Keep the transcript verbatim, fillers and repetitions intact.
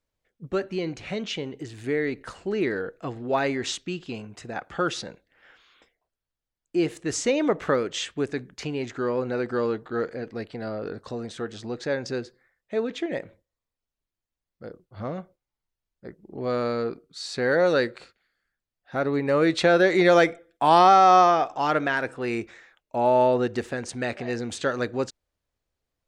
But the intention is very clear of why you're speaking to that person. If the same approach with a teenage girl, another girl at like, you know, a clothing store just looks at it and says, hey, what's your name? Like, huh? Like, well, Sarah, like, how do we know each other? You know, like, ah, automatically all the defense mechanisms start, like, what's